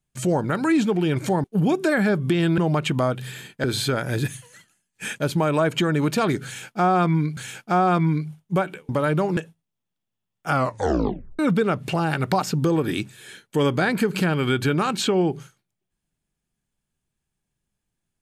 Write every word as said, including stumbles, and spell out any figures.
informed. I'm reasonably informed. Would there have been, know much about, as uh, as, as my life journey would tell you, um, um, but but I don't. Uh, there have been a plan, a possibility for the Bank of Canada to not so